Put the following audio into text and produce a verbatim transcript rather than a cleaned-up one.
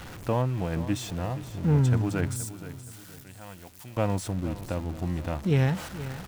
뭐 엠비씨나 뭐 음. 제보자 X를 향한 역풍 가능성도 있다고 봅니다. 예.